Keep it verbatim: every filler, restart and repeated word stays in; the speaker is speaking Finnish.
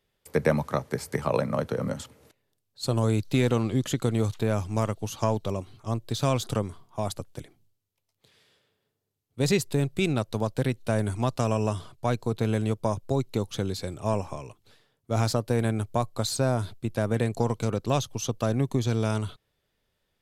demokraattisesti hallinnoituja myös. Sanoi tiedon yksikönjohtaja Markus Hautala. Antti Sahlström haastatteli. Vesistöjen pinnat ovat erittäin matalalla, paikoitellen jopa poikkeuksellisen alhaalla. Vähäsateinen pakkassää pitää veden korkeudet laskussa tai nykyisellään